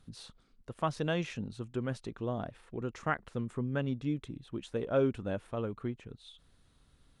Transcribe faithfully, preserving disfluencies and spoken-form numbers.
the fascinations of domestic life would attract them from many duties which they owe to their fellow creatures.